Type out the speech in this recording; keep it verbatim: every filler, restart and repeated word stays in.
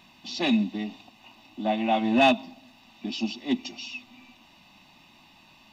presente la gravedad de sus hechos.